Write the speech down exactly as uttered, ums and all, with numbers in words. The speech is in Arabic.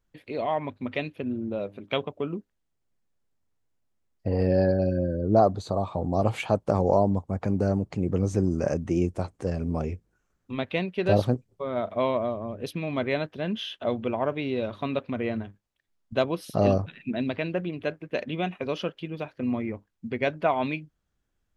ايه اعمق مكان في ال- في الكوكب كله؟ آه لا بصراحة وما اعرفش حتى هو اعمق مكان ده ممكن يبقى نازل قد ايه تحت المية. مكان كده تعرف اسمه انت؟ اه اه اه اسمه ماريانا ترنش، او بالعربي خندق ماريانا. ده بص ال- اه المكان ده بيمتد تقريبا حداشر كيلو تحت المية، بجد عميق